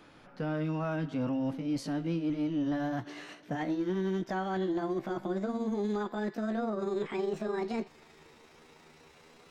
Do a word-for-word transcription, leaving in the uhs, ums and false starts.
حتى يهاجروا في سبيل الله فإن تولوا فخذوهم وقتلوهم حيث وجدتموهم